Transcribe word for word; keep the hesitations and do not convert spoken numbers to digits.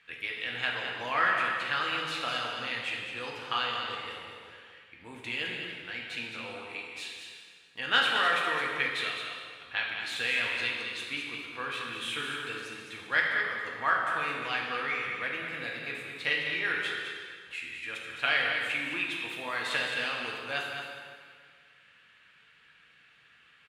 and had a large Italian-style mansion built high on the hill. He moved in in nineteen oh eight. And that's where our story picks up. I'm happy to say I was able to speak with the person who served as the director of the Mark Twain Library in Redding, Connecticut for ten years. She's just retired a few weeks before I sat down with Beth